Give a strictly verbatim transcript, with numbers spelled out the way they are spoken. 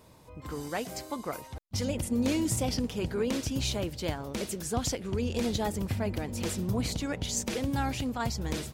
Great for growth. Gillette's new Satin Care Green Tea Shave Gel. Its exotic re-energising fragrance has moisture-rich, skin-nourishing vitamins